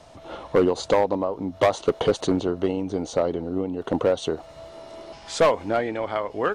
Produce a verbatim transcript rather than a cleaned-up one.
or you'll stall them out and bust the pistons or vanes inside and ruin your compressor. So now you know how it works.